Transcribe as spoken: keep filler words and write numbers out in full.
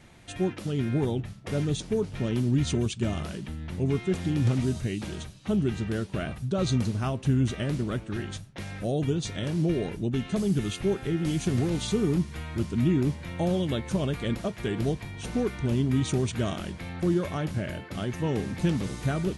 Sport Plane World than the Sport Plane Resource Guide. Over fifteen hundred pages, hundreds of aircraft, dozens of how-tos and directories. All this and more will be coming to the sport aviation world soon with the new, all-electronic and updatable Sport Plane Resource Guide for your iPad, iPhone, Kindle, tablet,